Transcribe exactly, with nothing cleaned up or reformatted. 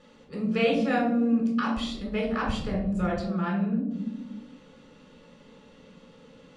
In welchem Abs in welchen Abständen sollte man